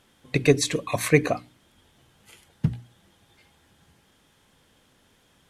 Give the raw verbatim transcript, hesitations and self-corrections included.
Tickets to Africa.